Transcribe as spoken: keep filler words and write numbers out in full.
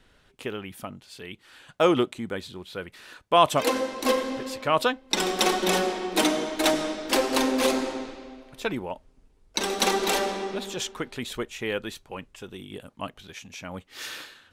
Killerly fun to see. Oh, look, Cubase is auto-saving. Bartok, pizzicato. I tell you what. Let's just quickly switch here at this point to the uh, mic position, shall we?